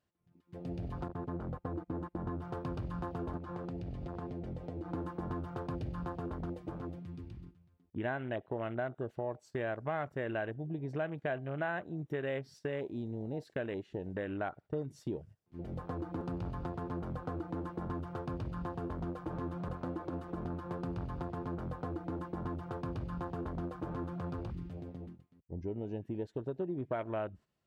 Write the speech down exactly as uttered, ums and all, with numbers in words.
Iran è comandante forze armate, la Repubblica Islamica non ha interesse in un'escalation della tensione. Buongiorno gentili ascoltatori, vi parla